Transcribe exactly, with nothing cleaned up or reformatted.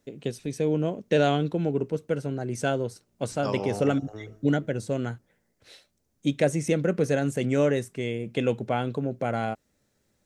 que que fuiste uno, te daban como grupos personalizados, o sea, de que solamente Oh, una persona. Y casi siempre pues eran señores que, que lo ocupaban como para